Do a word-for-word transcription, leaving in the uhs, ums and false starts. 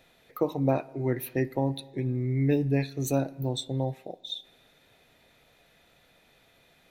Korba où elle fréquente une médersa dans son enfance.